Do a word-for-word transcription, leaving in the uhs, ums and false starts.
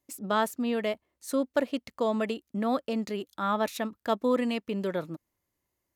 സ് ബാസ്മിയുടെ super hit comedy no entry ആ വർഷം കപൂറിനെ പിന്തുടർന്നു.